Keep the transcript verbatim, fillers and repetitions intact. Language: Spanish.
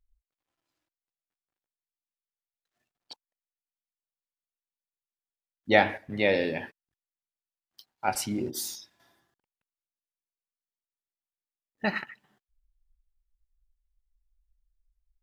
Ya, ya, ya, ya. Así es.